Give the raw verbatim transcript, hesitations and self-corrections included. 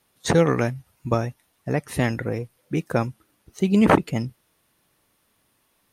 Children by Alexandre become significant.